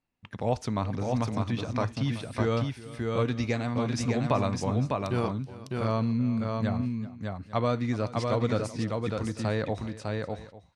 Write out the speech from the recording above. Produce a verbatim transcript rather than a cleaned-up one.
Gebrauch zu machen. Gebrauch das macht es natürlich attraktiv, attraktiv für, für Leute, die gerne einfach mal ein bisschen rumballern wollen. Rumballern ja. wollen. Ja. Ähm, ähm, ja. Ja. Aber wie gesagt, ich aber glaube, dass die, die Polizei auch, Polizei auch